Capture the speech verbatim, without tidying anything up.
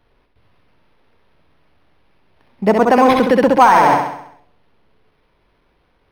Да потому что ты тупая.